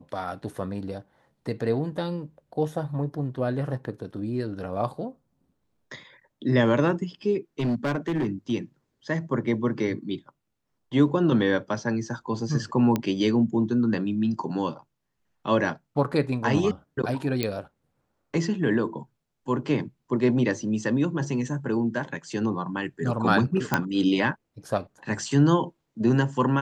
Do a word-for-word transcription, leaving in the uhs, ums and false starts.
papá, tu familia, te preguntan cosas muy puntuales respecto a tu vida, tu trabajo? La verdad es que en parte lo entiendo. ¿Sabes por qué? Porque, mira, yo cuando me pasan esas cosas es Mm. como que llega un punto en donde a mí me incomoda. Ahora, ¿Por qué te ahí es incomoda? Ahí loco. quiero llegar. Eso es lo loco. ¿Por qué? Porque mira, si mis amigos me hacen esas preguntas, reacciono normal, pero como Normal, es mi cl- familia, exacto. reacciono de una forma